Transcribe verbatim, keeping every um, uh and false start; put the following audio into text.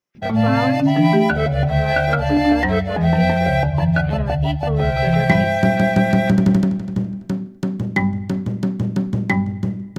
The flowers and fruit are varieties of red, black, and green, and are equally bitter tasting.